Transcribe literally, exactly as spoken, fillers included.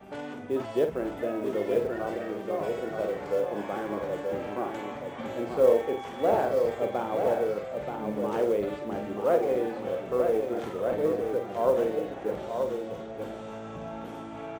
is different than the Western opportunities or the environment that they're from. And so it's less about whether about my ways might be the right ways, or her ways might be the right ways, it's that our ways are different.